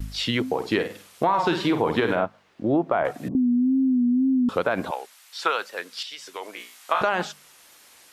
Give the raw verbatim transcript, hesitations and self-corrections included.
七火箭，蛙式七火箭呢，五百核弹头射程七十公里啊，当然。